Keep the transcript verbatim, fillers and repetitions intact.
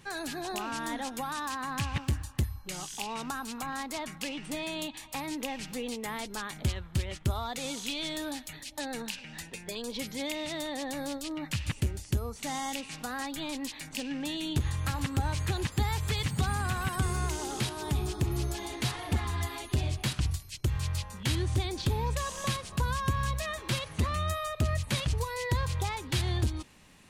uh-huh. quite a while. You're on my mind every day and every night. My every thought is you, uh, the things you do seem so satisfying to me. I must confess it, boy, and I like it. You send chills up my spine every time I take one look at you.